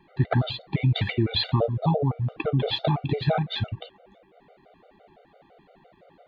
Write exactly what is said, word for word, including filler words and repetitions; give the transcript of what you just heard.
because the interview is so important to understand his accent.